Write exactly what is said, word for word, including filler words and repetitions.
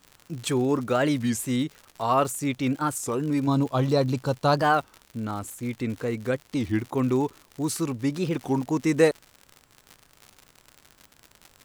ಜೋರ್ ಗಾಳಿ ಬೀಸಿ ಆರ್ ಸೀಟಿನ್ ಆ ಸಣ್ ವಿಮಾನ ಅಳ್ಯಾಡ್ಲಿಕತ್ತಾಗ ನಾ ಸೀಟಿನ್ ಕೈ ಗಟ್ಟಿ ಹಿಡ್ಕೊಂಡು ಉಸರ್ ಬಿಗಿ ಹಿಡ್ಕೊಂಡ್ ಕೂತಿದ್ದೆ.